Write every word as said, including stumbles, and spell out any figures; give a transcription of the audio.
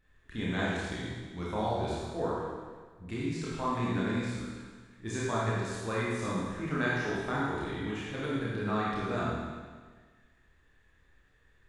P and Majesty, with all his court, gazed upon me in amazement, as if I had displayed some preternatural faculty which heaven had denied to them.